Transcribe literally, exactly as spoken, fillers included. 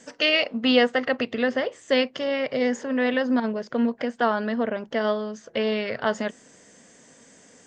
Es que vi hasta el capítulo seis. Sé que es uno de los mangos como que estaban mejor rankeados eh, hace